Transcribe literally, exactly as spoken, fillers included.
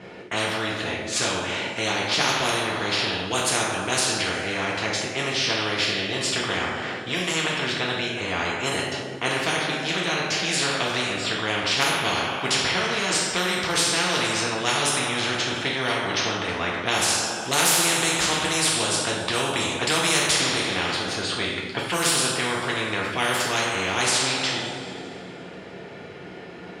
everything. So A I chatbot integration in WhatsApp and Messenger, A I text-to-image generation in Instagram, you name it, there's going to be A I in it. And in fact, we even got a teaser of the Instagram chatbot, which apparently has thirty personalities and allows the user to figure out which one they like best. Lastly, in big companies was Adobe. Adobe had two big announcements this week. The first was that they were bringing their Firefly A I suite to